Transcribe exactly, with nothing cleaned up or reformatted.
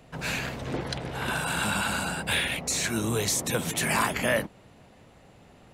Truest of dragons.